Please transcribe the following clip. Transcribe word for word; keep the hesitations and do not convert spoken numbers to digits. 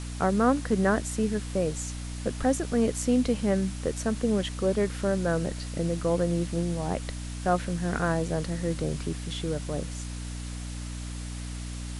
Our mom could not see her face, but presently it seemed to him that something which glittered for a moment in the golden evening light fell from her eyes onto her dainty fichu of lace.